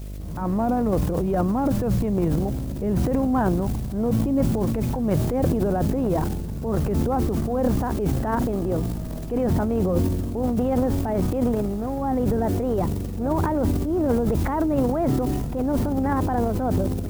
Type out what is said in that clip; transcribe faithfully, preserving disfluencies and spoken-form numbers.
amar al otro y amarse a sí mismo, el ser humano no tiene por qué cometer idolatría, porque toda su fuerza está en Dios. Queridos amigos, un viernes para decirle no a la idolatría, no a los ídolos de carne y hueso que no son nada para nosotros.